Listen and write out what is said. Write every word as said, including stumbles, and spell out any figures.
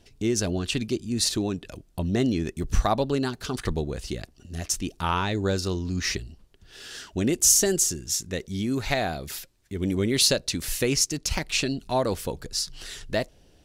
is I want you to get used to a menu that you're probably not comfortable with yet, and that's the eye resolution. When it senses that you have, when, you, when you're set to face detection autofocus, that